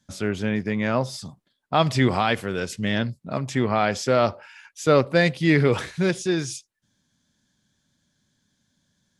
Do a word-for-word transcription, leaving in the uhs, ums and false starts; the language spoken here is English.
If there's anything else, I'm too high for this, man. I'm too high. So, so thank you. This is